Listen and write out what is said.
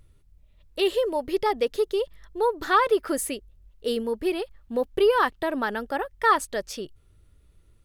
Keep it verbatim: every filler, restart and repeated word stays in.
ଏହି ମୁଭିଟା ଦେଖିକି ମୁଁ ଭାରି ଖୁସି । ଏଇ ମୁଭିରେ ମୋ' ପ୍ରିୟ ଆକ୍ଟରମାନଙ୍କର କାଷ୍ଟ୍ ଅଛି ।